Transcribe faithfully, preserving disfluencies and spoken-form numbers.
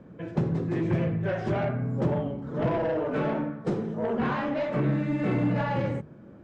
Sie sind der Schöpfung Krone und eine Blühe ist